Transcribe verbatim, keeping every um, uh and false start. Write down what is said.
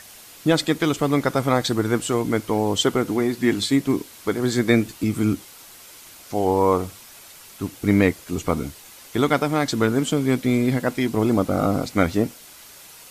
Μιας και τέλος πάντων κατάφερα να ξεμπερδέψω με το Separate Ways ντι ελ σι του Resident Evil φορ του remake τέλος πάντων. Και λέω κατάφερα να ξεμπερδέψω διότι είχα κάτι προβλήματα στην αρχή